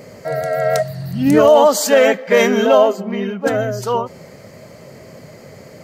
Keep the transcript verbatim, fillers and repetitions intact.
Yo sé que en los mil besos